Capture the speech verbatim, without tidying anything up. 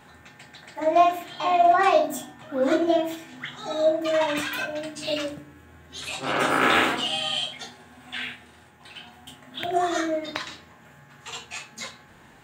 Left and right. Hmm? Left and right. And right.